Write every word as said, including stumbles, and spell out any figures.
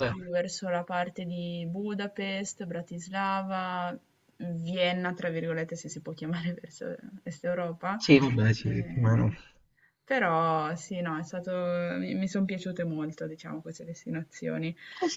più verso la parte di Budapest, Bratislava, Vienna, tra virgolette, se si può chiamare verso Est Europa. Sì, vabbè, sì, più o Eh, meno. Però sì, no, è stato, mi, mi sono piaciute molto, diciamo, queste destinazioni. Eh